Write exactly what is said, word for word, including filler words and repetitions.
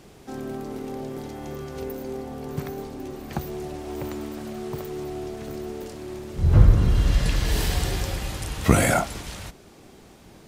Freya.